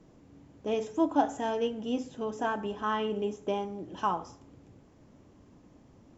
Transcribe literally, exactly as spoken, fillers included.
there is food court selling Ghee Thosai behind Liston's house